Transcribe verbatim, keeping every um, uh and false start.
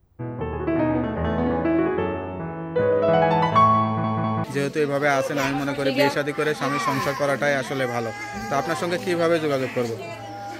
যেহেতু এইভাবে আছেন, আমি মনে করি বিয়ে শাদী করে স্বামীর সংসার করাটাই আসলে ভালো। তো আপনার সঙ্গে কিভাবে যোগাযোগ করব?